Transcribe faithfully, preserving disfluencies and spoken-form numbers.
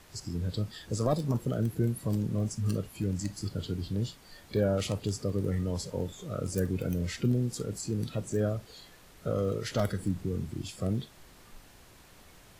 das gesehen hätte. Das erwartet man von einem Film von neunzehnhundertvierundsiebzig natürlich nicht. Der schafft es darüber hinaus auch äh, sehr gut, eine Stimmung zu erzielen und hat sehr äh, starke Figuren, wie ich fand.